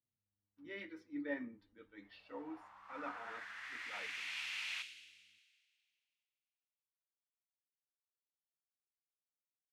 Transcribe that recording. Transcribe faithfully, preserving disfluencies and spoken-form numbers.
Jedes Event wird durch Shows aller Art begleitet.